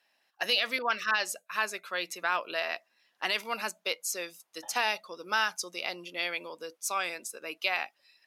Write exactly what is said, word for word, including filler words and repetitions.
I think everyone has has a creative outlet, and everyone has bits of the tech or the maths or the engineering or the science that they get.